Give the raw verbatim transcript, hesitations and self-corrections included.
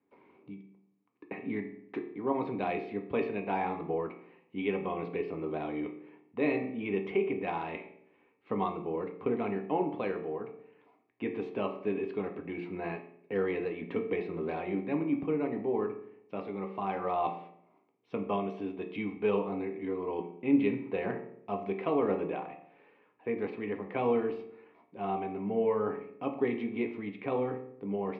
You, you're you're rolling some dice. You're placing a die on the board. You get a bonus based on the value. Then you get to take a die from on the board, put it on your own player board, get the stuff that it's going to produce from that area that you took based on the value. Then when you put it on your board, it's also going to fire off some bonuses that you've built on the, your little engine there of the color of the die. I think there's three different colors, um, and the more upgrades you get for each color, the more